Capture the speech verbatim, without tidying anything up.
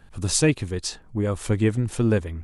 For the sake of it, we are forgiven for living.